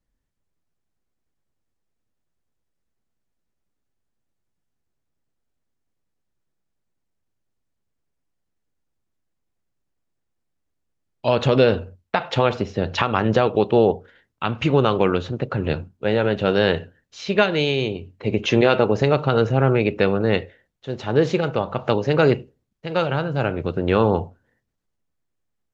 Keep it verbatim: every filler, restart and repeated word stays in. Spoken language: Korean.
어, 저는 딱 정할 수 있어요. 잠 안 자고도 안 피곤한 걸로 선택할래요. 왜냐면 저는 시간이 되게 중요하다고 생각하는 사람이기 때문에 전 자는 시간도 아깝다고 생각이, 생각을 하는 사람이거든요.